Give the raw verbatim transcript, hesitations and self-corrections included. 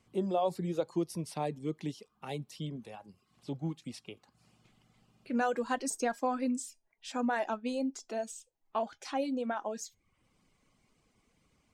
im Laufe dieser kurzen Zeit wirklich ein Team werden, so gut wie es geht. Genau, du hattest ja vorhin schon mal erwähnt, dass auch Teilnehmer aus